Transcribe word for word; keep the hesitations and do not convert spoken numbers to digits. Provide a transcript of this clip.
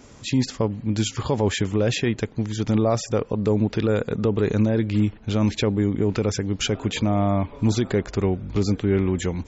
dzieciństwa, gdyż wychował się w lesie i tak mówi, że ten las oddał mu tyle dobrej energii, że on chciałby ją teraz jakby przekuć na muzykę, którą prezentuje ludziom.